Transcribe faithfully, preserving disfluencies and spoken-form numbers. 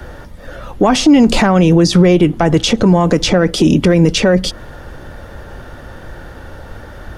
Washington County was raided by the Chickamauga Cherokee during the Cherokee